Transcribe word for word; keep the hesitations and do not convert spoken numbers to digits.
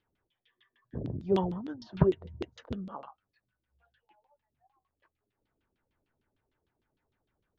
Your woman's wit hits the mark.